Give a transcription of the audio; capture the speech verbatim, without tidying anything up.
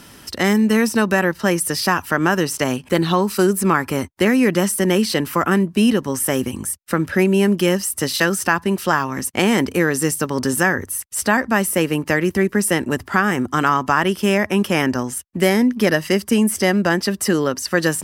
And there's no better place to shop for Mother's Day than Whole Foods Market. They're your destination for unbeatable savings. From premium gifts to show-stopping flowers and irresistible desserts. Start by saving thirty-three percent with Prime on all body care and candles. Then get a fifteen-stem bunch of tulips for just